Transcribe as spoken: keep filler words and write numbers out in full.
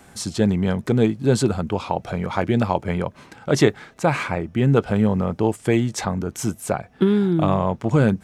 时间里面跟了认识了很多好朋友，海边的好朋友，而且在海边的朋友呢都非常的自在，嗯，呃，不会很